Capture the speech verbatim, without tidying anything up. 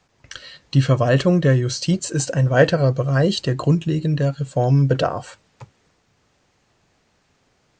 Die Verwaltung der Justiz ist ein weiterer Bereich, der grundlegender Reformen bedarf.